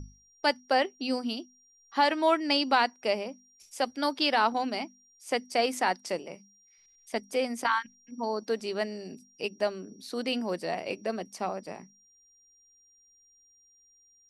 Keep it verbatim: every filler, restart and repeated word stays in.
पथ पर यूं ही हर मोड़ नई बात कहे, सपनों की राहों में सच्चाई साथ चले। सच्चे इंसान हो तो जीवन एकदम सूदिंग हो जाए, एकदम अच्छा हो जाए।